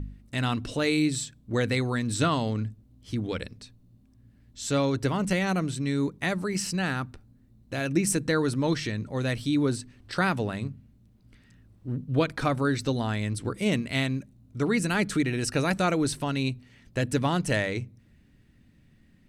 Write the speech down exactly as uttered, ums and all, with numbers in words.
And on plays where they were in zone, he wouldn't. So Davante Adams knew every snap that at least that there was motion or that he was traveling, what coverage the Lions were in. And the reason I tweeted it is because I thought it was funny that Davante